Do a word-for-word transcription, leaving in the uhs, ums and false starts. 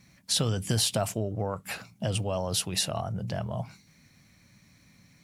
so that this stuff will work as well as we saw in the demo.